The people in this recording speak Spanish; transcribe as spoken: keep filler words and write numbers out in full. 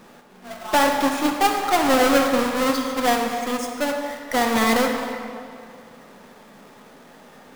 Participan como ellos mismos Francisco Canaro,